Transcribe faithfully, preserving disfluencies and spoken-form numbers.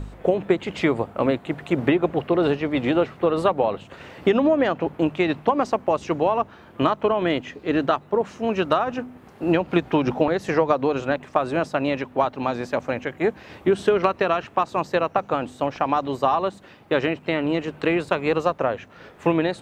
competitiva, é uma equipe que briga por todas as divididas, por todas as bolas. E no momento em que ele toma essa posse de bola, naturalmente, ele dá profundidade e amplitude com esses jogadores, né, que faziam essa linha de quatro mais esse à frente aqui, e os seus laterais passam a ser atacantes, são chamados alas, e a gente tem a linha de três zagueiros atrás. O Fluminense